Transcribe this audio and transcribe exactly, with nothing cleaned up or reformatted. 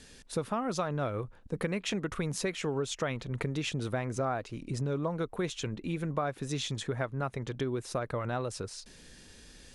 So far as I know, the connection between sexual restraint and conditions of anxiety is no longer questioned even by physicians who have nothing to do with psychoanalysis.